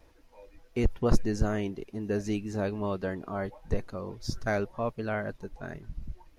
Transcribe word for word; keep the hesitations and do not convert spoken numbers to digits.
It was designed in the zig-zag modern Art Deco style popular at the time.